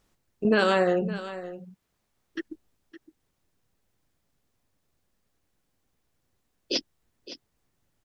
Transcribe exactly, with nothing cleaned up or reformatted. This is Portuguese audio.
Não, é. Não, é.